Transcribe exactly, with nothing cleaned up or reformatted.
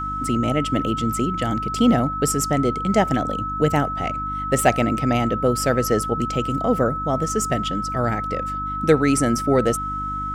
management agency, John Catino, was suspended indefinitely without pay. The second in command of both services will be taking over while the suspensions are active. The reasons for this